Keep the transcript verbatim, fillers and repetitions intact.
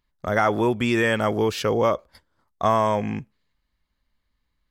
Like, I will be there and I will show up. Um,